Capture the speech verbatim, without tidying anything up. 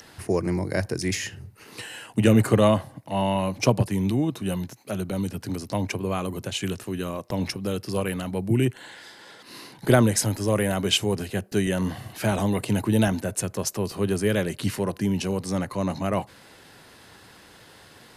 forni magát ez is. Ugye amikor a, a csapat indult, ugye amit előbb említettünk, az a tankcsapda válogatás, illetve ugye a tankcsapda előtt az arénában a buli, akkor emlékszem, hogy az arénában is volt egy-kettő ilyen felhang, akinek ugye nem tetszett azt, hogy azért elég kiforrott image volt a zenekarnak már a